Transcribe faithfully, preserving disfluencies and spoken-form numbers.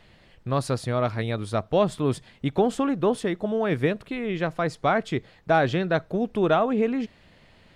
Nossa Senhora Rainha dos Apóstolos e consolidou-se aí como um evento que já faz parte da agenda cultural e religiosa.